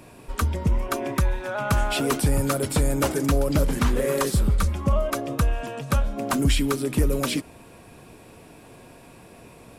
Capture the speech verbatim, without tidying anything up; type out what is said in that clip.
She a ten out of ten, nothing more, nothing less. I knew she was a killer when she